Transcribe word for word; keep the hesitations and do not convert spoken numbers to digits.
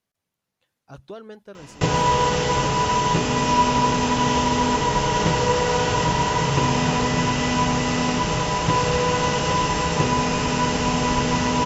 Actualmente reside